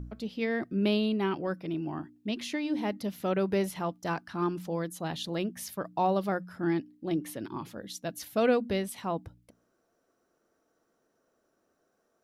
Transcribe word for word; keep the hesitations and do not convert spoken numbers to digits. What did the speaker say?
to hear may not work anymore. Make sure you head to photobizhelp.com forward slash links for all of our current links and offers. That's photobizhelp.